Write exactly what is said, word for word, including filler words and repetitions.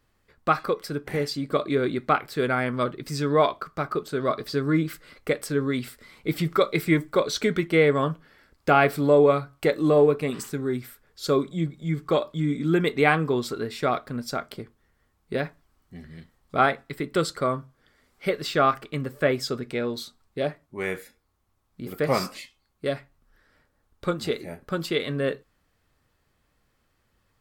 back up to the pier, so you've got your, your back to an iron rod. If there's a rock, back up to the rock. If there's a reef, get to the reef. If you've got if you've got scuba gear on, dive lower, get low against the reef. So you you've got you limit the angles that the shark can attack you. Yeah? Mm-hmm. Right? If it does come, hit the shark in the face or the gills. Yeah? With, your with fist. A punch? Yeah. Punch okay. it punch it in the